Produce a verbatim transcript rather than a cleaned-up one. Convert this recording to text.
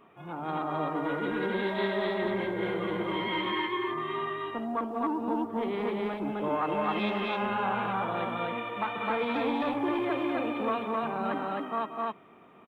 Bạc bay